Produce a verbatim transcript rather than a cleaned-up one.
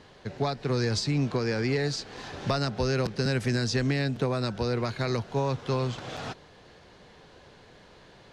De cuatro, de a cinco, de a diez, van a poder obtener financiamiento, van a poder bajar los costos.